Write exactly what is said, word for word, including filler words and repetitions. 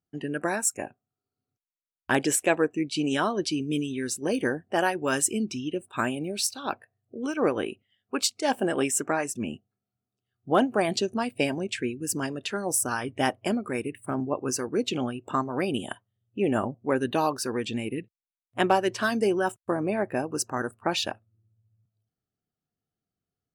in Nebraska. I discovered through genealogy many years later that I was indeed of pioneer stock, literally, which definitely surprised me. One branch of my family tree was my maternal side that emigrated from what was originally Pomerania, you know, where the dogs originated, and by the time they left for America was part of Prussia.